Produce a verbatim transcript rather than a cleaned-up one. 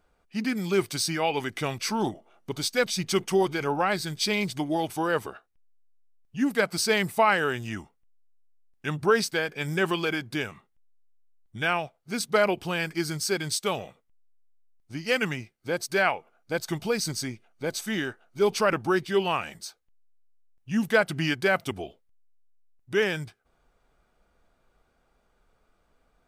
He didn't live to see all of it come true, but the steps he took toward that horizon changed the world forever. You've got the same fire in you. Embrace that and never let it dim. Now, this battle plan isn't set in stone. The enemy, that's doubt, that's complacency, that's fear, they'll try to break your lines. You've got to be adaptable. Bend.